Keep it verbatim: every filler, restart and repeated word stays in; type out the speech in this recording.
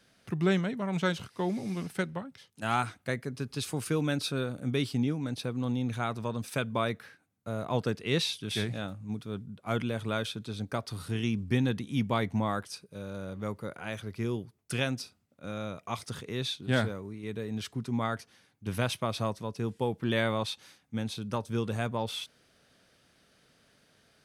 probleem mee? Waarom zijn ze gekomen om de fatbikes? Nou, kijk, het, het is voor veel mensen een beetje nieuw. Mensen hebben nog niet in de gaten wat een fatbike uh, altijd is. Dus okay. ja, moeten we uitleg luisteren. Het is een categorie binnen de e-bike-markt, uh, welke eigenlijk heel trendachtig uh, is. Dus ja. uh, hoe je eerder in de scootermarkt de Vespa's had, wat heel populair was. Mensen dat wilden hebben als